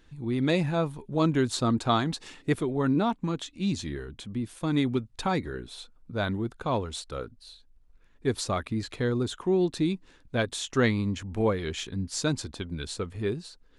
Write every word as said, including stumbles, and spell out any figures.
We may have wondered sometimes if it were not much easier to be funny with tigers than with collar studs. If Saki's careless cruelty, that strange boyish insensitiveness of his,